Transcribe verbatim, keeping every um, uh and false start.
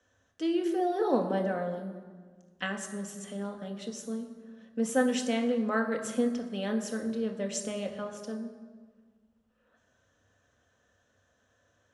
Do you feel ill, my darling?" asked Missus Hale anxiously, misunderstanding Margaret's hint of the uncertainty of their stay at Helston.